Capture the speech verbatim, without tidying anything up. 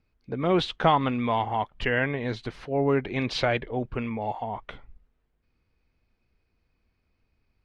The most common Mohawk turn is the forward inside open Mohawk.